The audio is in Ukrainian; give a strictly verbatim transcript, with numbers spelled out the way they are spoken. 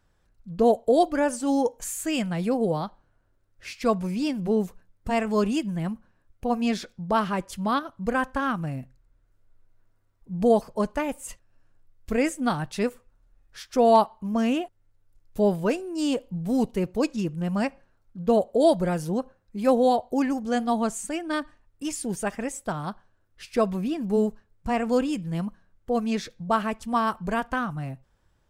до образу Сина Його, щоб він був перворідним поміж багатьма братами. Бог Отець призначив, що ми повинні бути подібними до образу Його улюбленого Сина Ісуса Христа, щоб він був перворідним поміж багатьма братами.